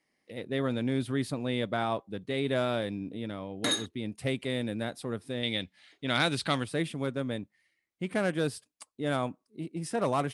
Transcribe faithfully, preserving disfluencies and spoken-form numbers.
they were in the news recently about the data and, you know, what was being taken and that sort of thing. And, you know, I had this conversation with him, and he kind of just, you know, he, he said a lot of